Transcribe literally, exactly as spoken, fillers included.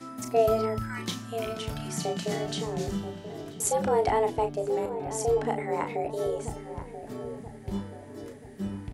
It's created her crotch and introduced her to her chum. Simple and unaffected men soon put her at her ease.